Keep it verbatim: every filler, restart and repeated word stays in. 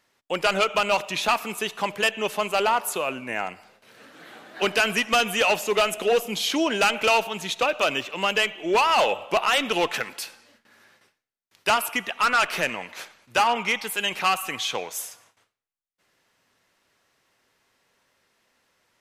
Und dann hört man noch, die schaffen es sich komplett nur von Salat zu ernähren. Und dann sieht man sie auf so ganz großen Schuhen langlaufen und sie stolpern nicht. Und man denkt, wow, beeindruckend. Das gibt Anerkennung. Darum geht es in den Castingshows.